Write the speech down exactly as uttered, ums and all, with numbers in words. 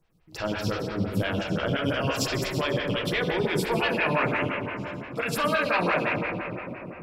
Time starts to move faster. I don't know how else to explain it. I can't believe it's flying already. But it's flying already.